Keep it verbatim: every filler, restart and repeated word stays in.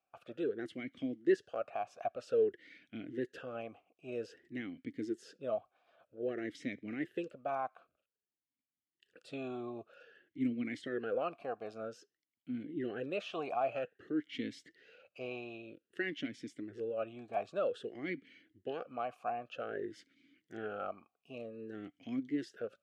to do. And that's why I called this podcast episode, uh, The Time Is Now, because it's, you know, what I've said. When I think back to, you know, when I started my lawn care business, uh, you know, initially I had purchased a franchise system, as a lot of you guys know. So I bought my franchise um, in uh, August of